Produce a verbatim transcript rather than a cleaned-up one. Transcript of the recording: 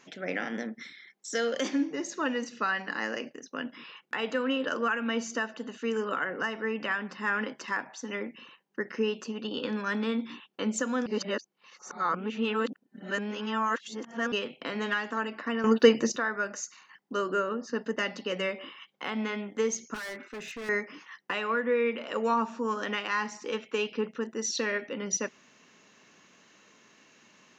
to write on them. So this one is fun. I like this one. I donate a lot of my stuff to the Free Little Art Library downtown at Tap Center for Creativity in London, and someone just saw me with it, and then I thought it kind of looked like the Starbucks logo, so I put that together. And then this part, for sure, I ordered a waffle, and I asked if they could put the syrup in a separate